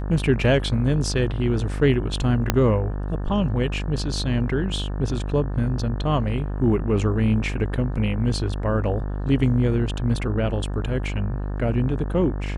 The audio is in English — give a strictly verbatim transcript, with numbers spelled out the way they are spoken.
Mister Jackson then said he was afraid it was time to go, upon which Missus Sanders, Missus Clubmans, and Tommy, who it was arranged should accompany Missus Bartle, leaving the others to Mister Rattle's protection, got into the coach.